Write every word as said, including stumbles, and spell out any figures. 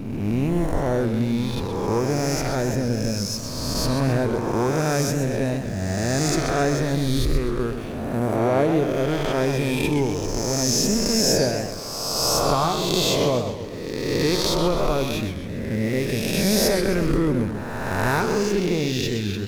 We are organizing an event. Someone had to organize an event and advertise in a newspaper and a variety of advertising tools. When I simply said, stop the struggle, fix what bugs you, and make a two-second improvement, that was a game changer.